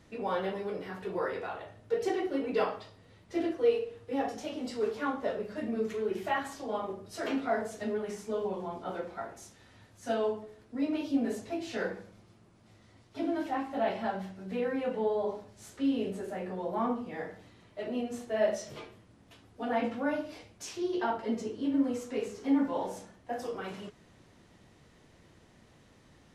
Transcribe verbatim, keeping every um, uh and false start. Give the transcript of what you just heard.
we won and we wouldn't have to worry about it. But typically we don't. Typically we have to take into account that we could move really fast along certain parts and really slow along other parts. So remaking this picture, given the fact that I have variable speeds as I go along here, it means that when I break t up into evenly spaced intervals, that's what my d